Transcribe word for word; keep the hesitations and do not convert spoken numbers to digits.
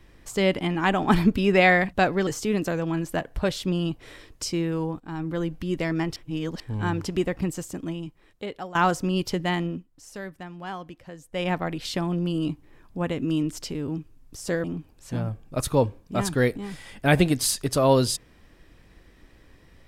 and I don't want to be there, but really students are the ones that push me to um, really be their mentee, mm. um, to be there consistently. It allows me to then serve them well because they have already shown me what it means to serve. So yeah, that's cool. That's yeah, great. Yeah. And I think it's it's always